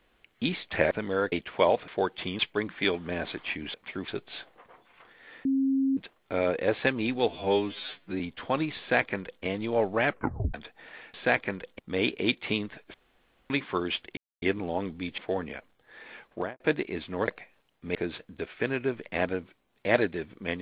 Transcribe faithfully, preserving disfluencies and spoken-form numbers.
East Tenth America twelve fourteen, Springfield, Massachusetts. Uh, S M E will host the twenty-second annual Raptor event, second May eighteenth, twenty-first in Long Beach, California. Rapid is North America's definitive additive, additive manufacturing